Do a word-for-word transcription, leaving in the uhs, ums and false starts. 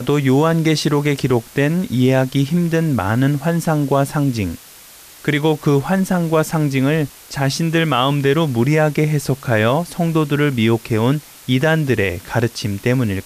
또 요한계시록에 기록된 이해하기 힘든 많은 환상과 상징, 그리고 그 환상과 상징을 자신들 마음대로 무리하게 해석하여 성도들을 미혹해온 이단들의 가르침 때문일까요?